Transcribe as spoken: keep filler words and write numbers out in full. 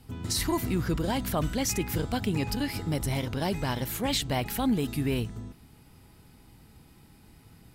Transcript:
Schroef uw gebruik van plastic verpakkingen terug met de herbruikbare Fresh Bag van L'Ecuyer.